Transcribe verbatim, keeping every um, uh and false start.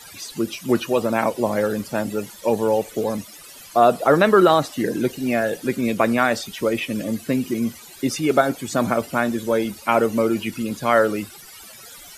which which was an outlier in terms of overall form. Uh, I remember last year looking at looking at Bagnaya's situation and thinking, is he about to somehow find his way out of MotoGP entirely?